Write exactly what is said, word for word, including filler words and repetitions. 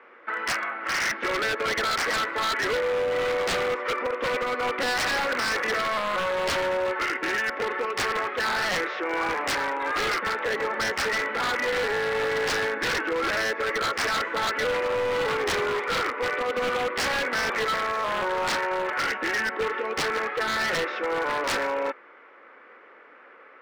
Yo le doy gracias a Dios por todo lo que Él me dio y por todo lo que ha hecho para que yo me sienta bien. Yo le doy gracias a Dios por todo lo que Él me dio y por todo lo que ha hecho.